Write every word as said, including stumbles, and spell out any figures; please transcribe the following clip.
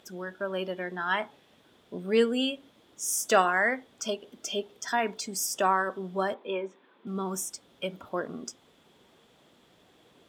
it's work-related or not, really star, take, take time to star what is most important.